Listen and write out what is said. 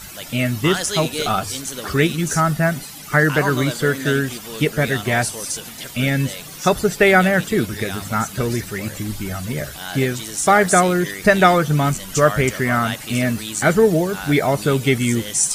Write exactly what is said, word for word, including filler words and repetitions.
Like, and this honestly, helps us create weeds, new content, hire better researchers, get better guests, and helps us stay on air too, because it's not totally free to be on the air. Give five dollars, ten dollars a month to our Patreon, and as a reward, we also give you